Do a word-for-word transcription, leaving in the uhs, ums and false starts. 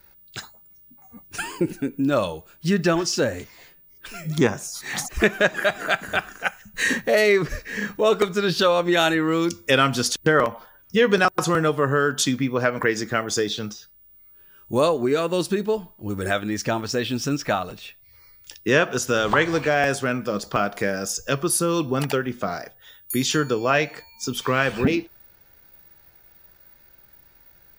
No, you don't say. Yes. Hey, welcome to the show. I'm Yanni Ruth. And I'm just Cheryl. You ever been out and overheard two people having crazy conversations? Well, we are those people. We've been having these conversations since college. Yep, it's the Regular Guys Random Thoughts Podcast, episode one thirty-five. Be sure to like, subscribe, rate,